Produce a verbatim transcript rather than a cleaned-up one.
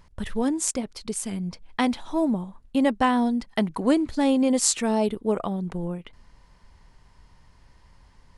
but one step to descend, and Homo in a bound and Gwynplaine in a stride were on board.